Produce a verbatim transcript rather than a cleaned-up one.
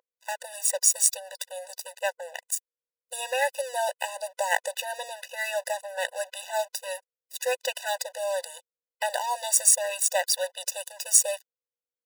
happily subsisting between the two governments. The American note added that the German imperial government would be held to strict accountability, and all necessary steps would be taken to safeguard